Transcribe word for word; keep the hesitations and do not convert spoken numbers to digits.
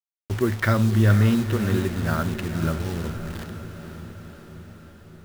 proprio il cambiamento nelle dinamiche di lavoro.